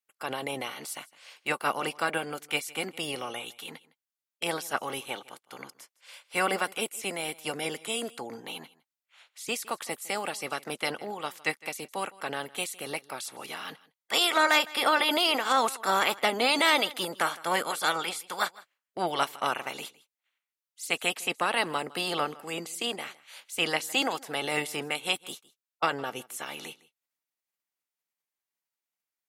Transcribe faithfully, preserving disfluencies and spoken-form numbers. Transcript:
murkkana nenäänsä, joka oli kadonnut kesken piiloleikin. Elsa oli helpottunut. He olivat etsineet jo melkein tunnin. Siskokset seurasivat, miten Olaf tökkäsi porkkanan keskelle kasvojaan. Piiloleikki oli niin hauskaa, että nenänikin tahtoi osallistua, Olaf arveli. Se keksi paremman piilon kuin sinä, sillä sinut me löysimme heti, Anna vitsaili.